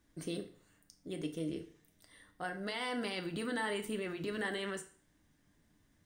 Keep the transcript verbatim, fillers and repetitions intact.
थी। ये देखें जी, और मैं मैं वीडियो बना रही थी, मैं वीडियो बनाने में